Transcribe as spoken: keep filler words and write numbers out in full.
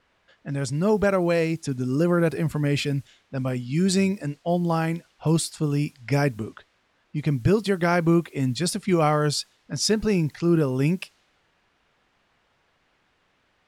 And there's no better way to deliver that information than by using an online Hostfully guidebook. You can build your guidebook in just a few hours and simply include a link